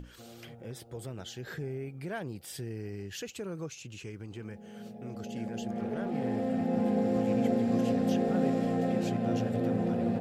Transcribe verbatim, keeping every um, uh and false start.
spoza naszych granic. Sześcioro gości dzisiaj będziemy gościli w naszym programie. Podzieliliśmy tych gości na trzy pary. W pierwszej parze witamy panią